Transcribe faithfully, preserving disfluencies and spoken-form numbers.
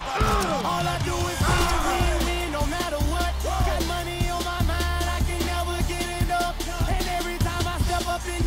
All I do is win, win, win, no matter what. Got money on my mind, I can never get it up. And every time I step up in